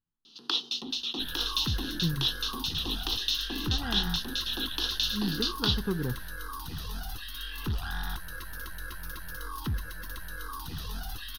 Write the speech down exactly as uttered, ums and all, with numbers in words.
Hum. É. Hum, bem na fotografia.